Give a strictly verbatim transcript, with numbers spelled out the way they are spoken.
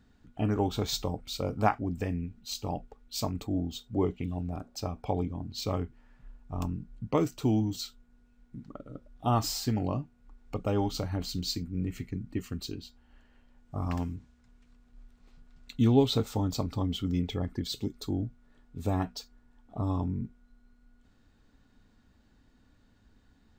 and it also stops. Uh, that would then stop some tools working on that uh, polygon. So um, both tools are similar, but they also have some significant differences. Um, you'll also find sometimes with the interactive split tool that um,